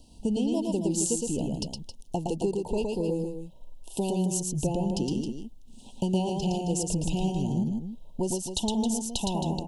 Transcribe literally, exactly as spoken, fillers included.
The name of the recipient of the good Quaker friend's bounty and that and his companion was Thomas Todd,